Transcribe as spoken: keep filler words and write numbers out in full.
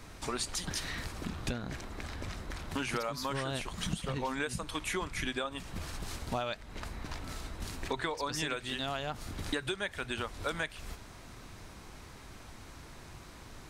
Pour le stick. Putain. Moi je vais à la moche sur tous là. On les laisse s'entretuer, on tue les derniers. Ouais ouais. Ok, on y est là. Il y a deux mecs là déjà. Un mec.